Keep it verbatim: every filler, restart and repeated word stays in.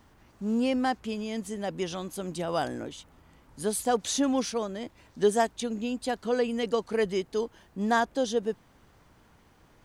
Nie ma pieniędzy na bieżącą działalność. Został przymuszony do zaciągnięcia kolejnego kredytu na to, żeby